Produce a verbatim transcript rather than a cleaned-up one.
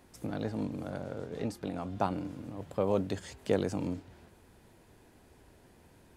Med liksom, uh, innspilling av band og prøve å dyrke liksom